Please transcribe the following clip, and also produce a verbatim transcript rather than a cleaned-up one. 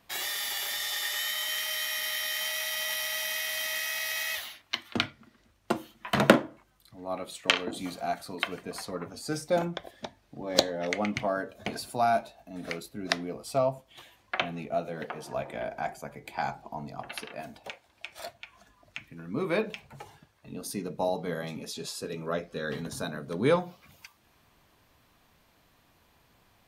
A lot of strollers use axles with this sort of a system, where uh, one part is flat and goes through the wheel itself, and the other is like a acts like a cap on the opposite end. You can remove it, and you'll see the ball bearing is just sitting right there in the center of the wheel.